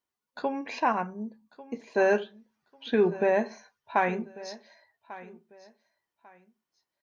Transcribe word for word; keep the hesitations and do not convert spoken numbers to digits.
Cwm Llan, uthr, rhywbeth, paent,